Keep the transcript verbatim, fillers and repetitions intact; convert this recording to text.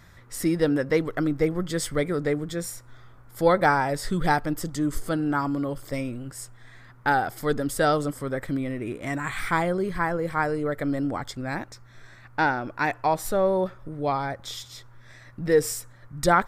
see them that they were, I mean, they were just regular. They were just four guys who happened to do phenomenal things uh, for themselves and for their community. And I highly, highly, highly recommend watching that. Um, I also watched this doc